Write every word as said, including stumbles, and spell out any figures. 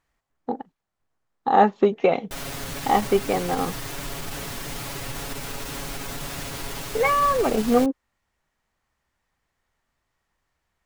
Así que, así que no. No, hombre, nunca.